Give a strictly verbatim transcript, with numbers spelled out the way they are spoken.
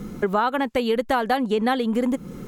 வாகனத்தை எடுத்தால்தான் என்னால் இங்கிருந்து